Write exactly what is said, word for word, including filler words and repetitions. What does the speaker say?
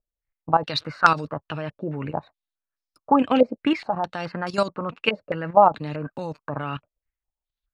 vaikeasti saavutettava ja kivulias, kuin olisi pissahätäisenä joutunut keskelle Wagnerin oopperaa,